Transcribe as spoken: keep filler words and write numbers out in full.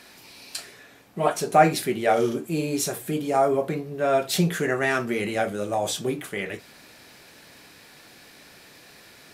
Right, today's video is a video I've been uh, tinkering around really over the last week really.